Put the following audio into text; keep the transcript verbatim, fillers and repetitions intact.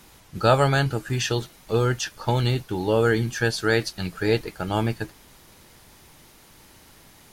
Government officials urged Kony to lower interest rates and create economic activity.